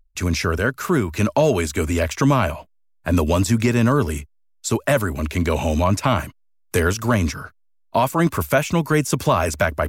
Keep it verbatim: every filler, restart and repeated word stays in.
to ensure their crew can always go the extra mile, and the ones who get in early so everyone can go home on time. There's Grainger, offering professional-grade supplies backed by